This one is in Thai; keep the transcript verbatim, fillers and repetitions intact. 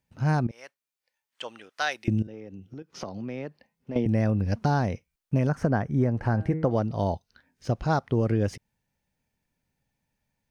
ห้าเมตรจมอยู่ใต้ดินเลนลึกสองเมตรในแนวเหนือใต้ในลักษณะเอียงทางทิศตะวันออกสภาพตัวเรือ